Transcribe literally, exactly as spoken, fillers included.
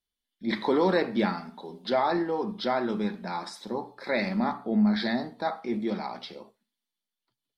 Il colore è bianco, giallo, giallo-verdastro, crema o magenta e violaceo.